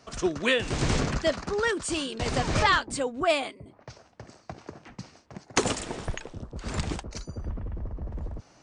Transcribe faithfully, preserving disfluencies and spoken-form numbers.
To win. The blue team is about to win.